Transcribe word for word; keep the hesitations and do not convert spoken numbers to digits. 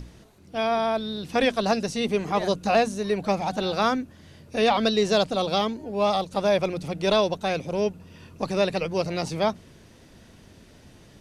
الفريق الهندسي في محافظة تعز لمكافحة الألغام يعمل لإزالة الألغام والقذائف المتفجرة وبقايا الحروب وكذلك العبوات الناسفة.